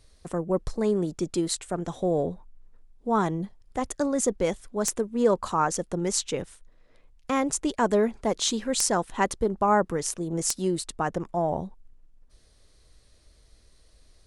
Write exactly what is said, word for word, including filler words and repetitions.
were plainly deduced from the whole. One, that Elizabeth was the real cause of the mischief, and the other that she herself had been barbarously misused by them all.